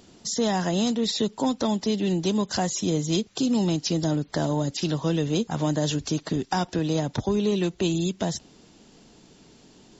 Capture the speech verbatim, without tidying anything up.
C'est à rien de se contenter d'une démocratie aisée qui nous maintient dans le chaos, a-t-il relevé, avant d'ajouter que appeler à brûler le pays parce